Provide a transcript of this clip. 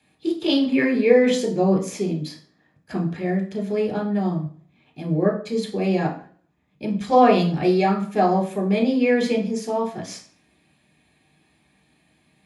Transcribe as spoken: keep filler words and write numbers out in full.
He came here years ago, it seems, comparatively unknown, and worked his way up, employing a young fellow for many years in his office.